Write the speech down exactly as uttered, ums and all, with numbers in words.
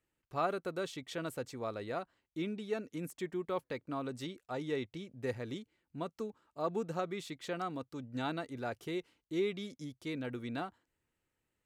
ಭಾರತದ ಶಿಕ್ಷಣ ಸಚಿವಾಲಯ, Indian institute of technology IIT Delhi ಮತ್ತು ಅಬುಧಾಬಿ ಶಿಕ್ಷಣ ಮತ್ತು ಜ್ಞಾನ ಇಲಾಖೆ ಎಡಿಇಕೆ ನಡುವಿನ